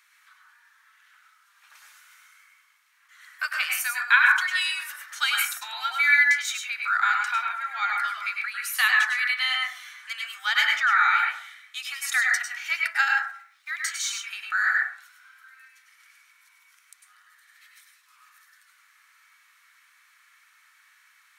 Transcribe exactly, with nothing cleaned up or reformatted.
Okay, so after you've placed all of your tissue paper on top of your watercolor paper, you've saturated it, and then you've let it dry, you can start to pick up your tissue paper.